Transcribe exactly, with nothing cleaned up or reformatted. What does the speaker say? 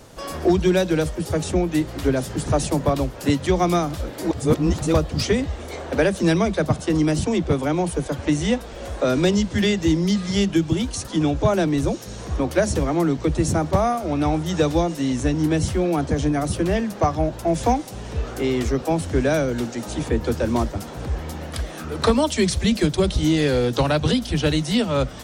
Au-delà de la frustration des, de la frustration, pardon, des dioramas où ils pas touché, et ben là finalement avec la partie animation, ils peuvent vraiment se faire plaisir, euh, manipuler des milliers de briques qu'ils n'ont pas à la maison. Donc là, c'est vraiment le côté sympa. On a envie d'avoir des animations intergénérationnelles, parents-enfants. Et je pense que là, l'objectif est totalement atteint. Comment tu expliques, toi qui es dans la brique, j'allais dire,